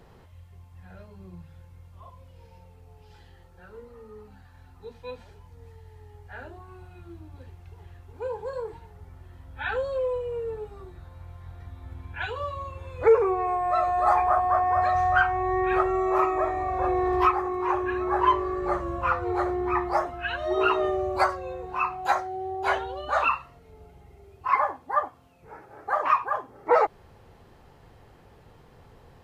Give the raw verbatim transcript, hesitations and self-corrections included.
Oh. Oh. Woof woof. Oh. Woo woo. Oh.